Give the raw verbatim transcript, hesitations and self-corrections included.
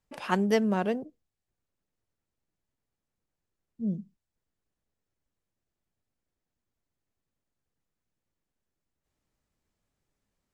반대말은 음.